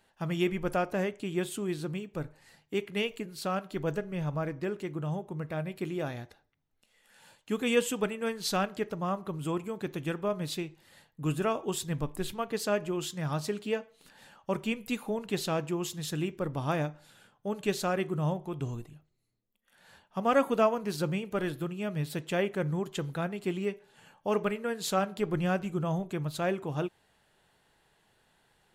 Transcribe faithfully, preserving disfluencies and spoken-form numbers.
ہمیں یہ بھی بتاتا ہے کہ یسوع اس زمین پر ایک نیک انسان کے بدن میں ہمارے دل کے گناہوں کو مٹانے کے لیے آیا تھا۔ کیونکہ یسوع بنی نوع انسان کے تمام کمزوریوں کے تجربہ میں سے گزرا، اس نے بپتسمہ کے ساتھ جو اس نے حاصل کیا اور قیمتی خون کے ساتھ جو اس نے صلیب پر بہایا، ان کے سارے گناہوں کو دھو دیا۔ ہمارا خداوند اس زمین پر اس دنیا میں سچائی کا نور چمکانے کے لیے اور بنی نوع انسان کے بنیادی گناہوں کے مسائل کو حل